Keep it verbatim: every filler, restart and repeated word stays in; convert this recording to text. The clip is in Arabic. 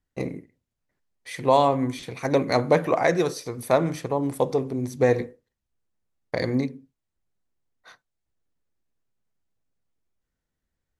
يعني مش اللي هو مش الحاجة اللي يعني باكله عادي، بس فاهم مش اللي هو المفضل بالنسبة لي. فاهمني؟